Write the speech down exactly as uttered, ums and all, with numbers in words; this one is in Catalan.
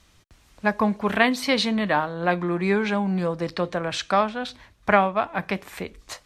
La concurrència general, la gloriosa unió de totes les coses, prova aquest fet.